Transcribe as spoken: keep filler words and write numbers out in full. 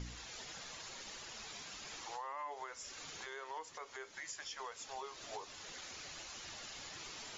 Ваувес, девяносто две тысячи восьмой год.